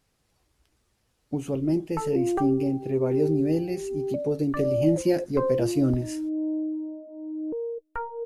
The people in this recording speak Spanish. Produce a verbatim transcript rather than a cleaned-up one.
Usualmente se distingue entre varios niveles y tipos de inteligencia y operaciones.